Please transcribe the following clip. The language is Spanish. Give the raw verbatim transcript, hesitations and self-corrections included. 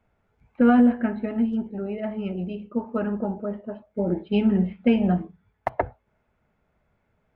Todas las canciones incluidas en el disco fueron compuestas por Jim Steinman.